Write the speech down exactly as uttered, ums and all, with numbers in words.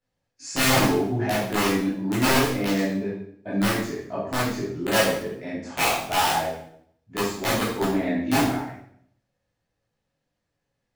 Samuel, who had been reared and anointed, appointed, led, and taught by this wonderful man Eli,